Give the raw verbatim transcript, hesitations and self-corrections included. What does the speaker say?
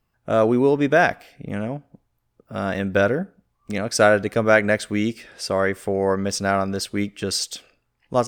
uh, we will be back, you know, uh, and better. You know, excited to come back next week. Sorry for missing out on this week. Just lots,